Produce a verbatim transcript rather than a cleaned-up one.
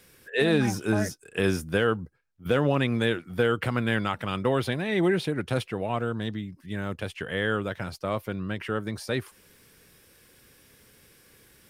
is is is they're they're wanting they're they're coming there knocking on doors saying, hey, we're just here to test your water, maybe, you know, test your air, that kind of stuff, and make sure everything's safe.